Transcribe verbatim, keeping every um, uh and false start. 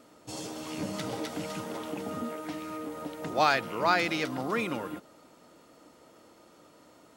A wide variety of marine organisms.